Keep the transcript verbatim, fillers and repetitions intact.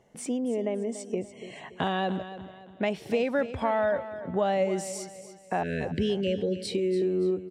Seeing you and I miss you. Um, my favorite part was uh, being able to